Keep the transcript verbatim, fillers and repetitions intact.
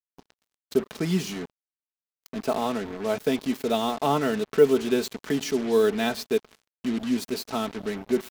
to please you and to honor you. Lord, I thank you for the honor and the privilege it is to preach your word, and ask that you would use this time to bring good